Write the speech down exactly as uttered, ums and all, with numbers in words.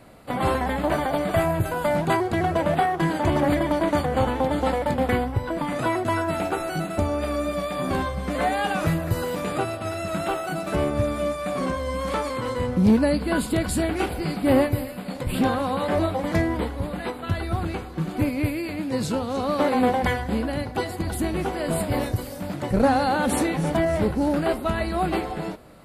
Ilai kestek senitike Shadon Kukure majoli Tine zoi Ilai kestek senitike Krasi Kukure majoli